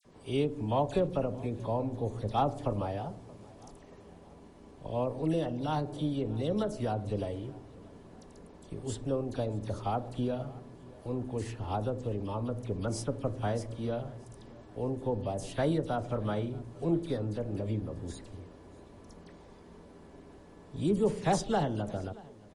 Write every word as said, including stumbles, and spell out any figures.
एक मौके पर अपनी कौम को खिताब फरमाया और उन्हें अल्लाह की ये नेमत याद दिलाई कि उसने उनका इंतखाब किया, उनको शहादत और इमामत के मनसब पर फायज किया, उनको बादशाही अता फरमाई, उनके अंदर नबी मबूस किए। ये जो फैसला है अल्लाह ताला